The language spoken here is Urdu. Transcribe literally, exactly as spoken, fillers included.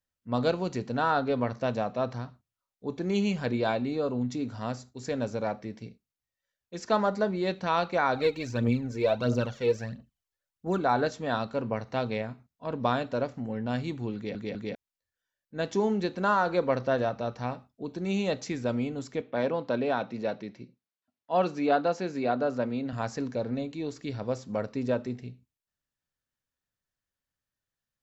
مگر وہ جتنا آگے بڑھتا جاتا تھا اتنی ہی ہریالی اور اونچی گھاس اسے نظر آتی تھی۔ اس کا مطلب یہ تھا کہ آگے کی زمین زیادہ زرخیز ہے۔ وہ لالچ میں آ کر بڑھتا گیا اور بائیں طرف مڑنا ہی بھول گیا گیا نجوم جتنا آگے بڑھتا جاتا تھا اتنی ہی اچھی زمین اس کے پیروں تلے آتی جاتی تھی اور زیادہ سے زیادہ زمین حاصل کرنے کی اس کی ہوس بڑھتی جاتی تھی۔